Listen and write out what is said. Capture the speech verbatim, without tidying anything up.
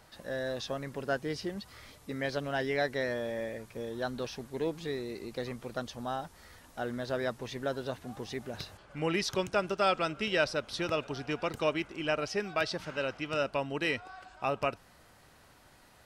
eh, són importantíssims, i més en una lliga que, que hi ha dos subgrups i, i que és important sumar el més aviat possible tots els punts possibles. Molís compta amb tota la plantilla, a excepció del positiu per Covid i la recent baixa federativa de Pau Morer. El partit